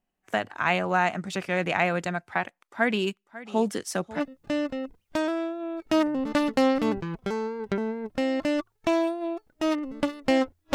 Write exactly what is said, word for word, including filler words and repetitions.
that Iowa, in particular the Iowa Democratic Party, Party holds it so proud.